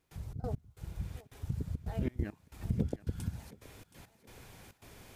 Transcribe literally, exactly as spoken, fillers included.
Oh. There you go.